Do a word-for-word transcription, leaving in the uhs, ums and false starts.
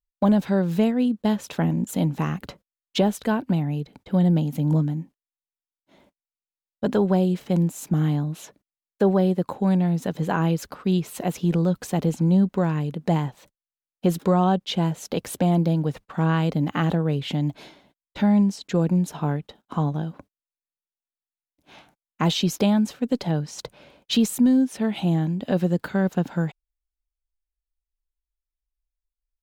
One of her very best friends, in fact, just got married to an amazing woman. But the way Finn smiles, the way the corners of his eyes crease as he looks at his new bride, Beth, his broad chest expanding with pride and adoration, turns Jordan's heart hollow. As she stands for the toast, she smooths her hand over the curve of her